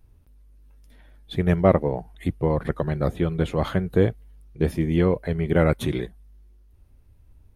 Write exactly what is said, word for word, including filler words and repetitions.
Sin embargo, y por recomendación de su agente, decidió emigrar a Chile.